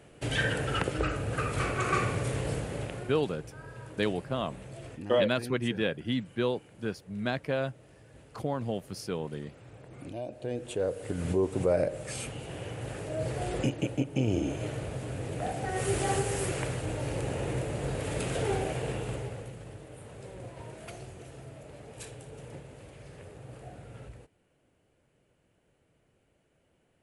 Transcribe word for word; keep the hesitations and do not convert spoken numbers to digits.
build it, they will come. Right. And that's what he did. He built this Mecca cornhole facility. nineteenth chapter of the book of Acts.